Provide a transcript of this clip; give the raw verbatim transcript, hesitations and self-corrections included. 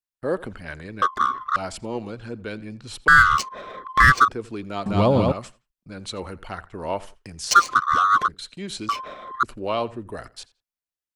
Her companion at the last moment had been indisposed, positively not well enough, and so had packed her off in excuses with wild regrets.